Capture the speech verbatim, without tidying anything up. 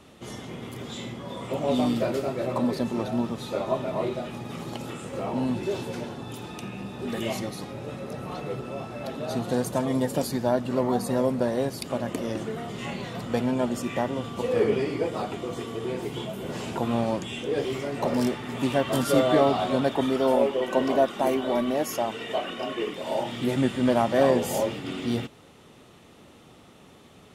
Mm, como siempre los nudos. Mm, delicioso. Si ustedes están en esta ciudad, yo les voy a decir a dónde es para que vengan a visitarlos, porque como, como dije al principio, yo no he comido comida taiwanesa y es mi primera vez. Y